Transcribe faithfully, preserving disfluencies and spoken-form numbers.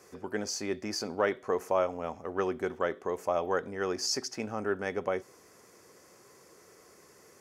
We're going to see a decent write profile, well, a really good write profile. We're at nearly sixteen hundred megabytes.